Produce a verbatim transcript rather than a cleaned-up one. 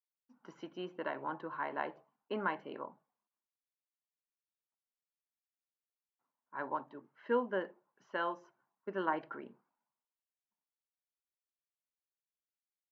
the cities that I want to highlight in my table. I want to fill the cells with a light green.